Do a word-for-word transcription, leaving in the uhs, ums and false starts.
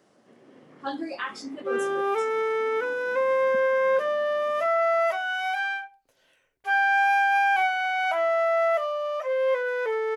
Hungry Action Hippos fruit.